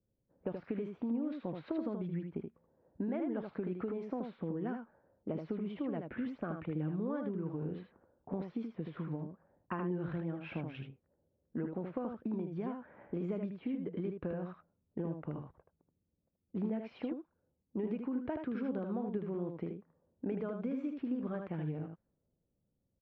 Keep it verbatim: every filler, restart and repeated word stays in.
Lorsque les signaux sont sans ambiguïté, même lorsque les connaissances sont là, la solution la plus simple et la moins douloureuse consiste souvent à ne rien changer. Le confort immédiat, les habitudes, les peurs l'emportent. L'inaction ne découle pas toujours d'un manque de volonté, mais d'un déséquilibre intérieur.